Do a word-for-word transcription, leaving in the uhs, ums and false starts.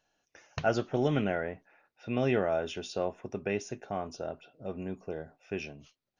As a preliminary, familiarize yourself with the basic concept of nuclear fission.